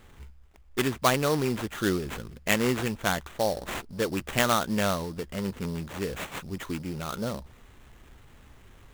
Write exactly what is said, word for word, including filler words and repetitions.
It is by no means a truism, and is in fact false, that we cannot know that anything exists which we do not know.